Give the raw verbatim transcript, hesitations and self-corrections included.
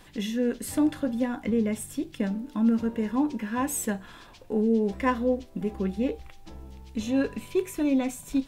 Je centre bien l'élastique en me repérant grâce au carreau des colliers. Je fixe l'élastique